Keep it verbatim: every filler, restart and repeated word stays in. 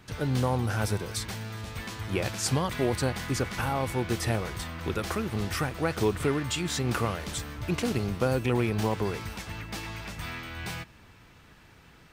and non-hazardous. Yet Smart Water is a powerful deterrent with a proven track record for reducing crimes, including burglary and robbery.